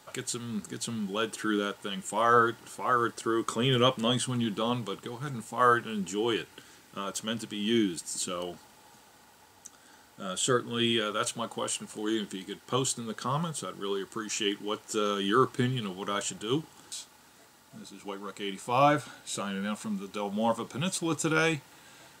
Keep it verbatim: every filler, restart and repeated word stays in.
Get some get some lead through that thing. Fire it, fire it through. Clean it up nice when you're done, but go ahead and fire it and enjoy it. Uh, it's meant to be used. So uh, certainly uh, that's my question for you. If you could post in the comments, I'd really appreciate what uh, your opinion of what I should do. This is White Rock eighty-five signing out from the Delmarva Peninsula today.